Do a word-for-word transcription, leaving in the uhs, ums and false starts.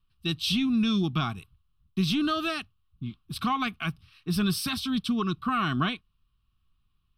that you knew about it. Did you know that? It's called like, a, it's an accessory to a crime, right?